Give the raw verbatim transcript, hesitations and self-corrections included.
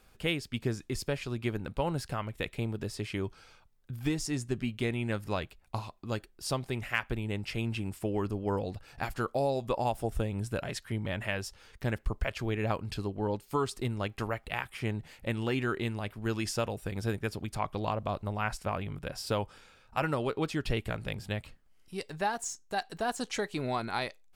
case, because especially given the bonus comic that came with this issue, this is the beginning of like uh, like something happening and changing for the world after all the awful things that Ice Cream Man has kind of perpetuated out into the world, first in like direct action and later in like really subtle things. I think that's what we talked a lot about in the last volume of this. So I don't know, what, what's your take on things, Nick? Yeah, that's that that's a tricky one. I